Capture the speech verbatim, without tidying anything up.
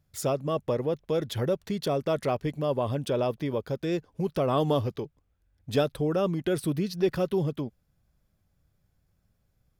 વરસાદમાં પર્વત પર ઝડપથી ચાલતા ટ્રાફિકમાં વાહન ચલાવતી વખતે હું તણાવમાં હતો, જ્યાં થોડા મીટર સુધી જ દેખાતું હતું.